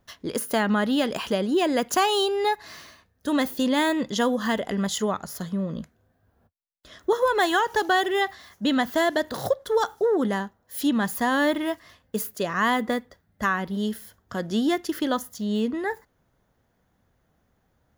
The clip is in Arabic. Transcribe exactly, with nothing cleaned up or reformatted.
الاستعمارية الإحلالية اللتين تمثلان جوهر المشروع الصهيوني، وهو ما يعتبر بمثابة خطوة أولى في مسار استعادة تعريف قضية فلسطين